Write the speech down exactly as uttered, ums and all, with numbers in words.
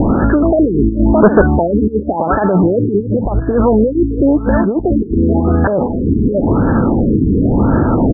Infeliz, você pode buscar a caderneta no aplicativo Medicine.